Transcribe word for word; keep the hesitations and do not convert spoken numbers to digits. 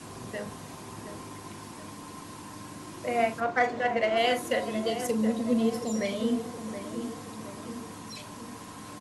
Então, é, aquela parte da Grécia, a gente deve ser muito bonito também.